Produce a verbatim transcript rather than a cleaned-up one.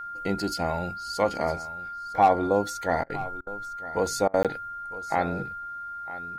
into town, such as Pavlovsky Posad and